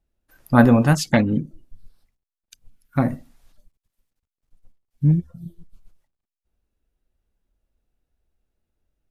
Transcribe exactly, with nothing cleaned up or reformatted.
まあでも確かに、はい。ん